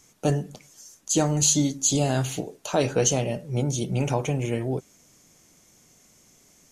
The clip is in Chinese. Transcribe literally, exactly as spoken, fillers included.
奔，江西吉安府太和县人，民籍，明朝政治人物。